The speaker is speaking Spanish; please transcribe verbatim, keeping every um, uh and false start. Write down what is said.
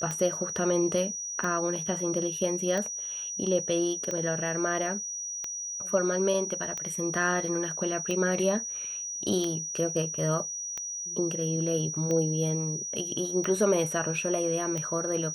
pasé justamente a una de estas inteligencias y le pedí que me lo rearmara formalmente para presentar en una escuela primaria y creo que quedó increíble y muy bien. I- Incluso me desarrolló la idea mejor de lo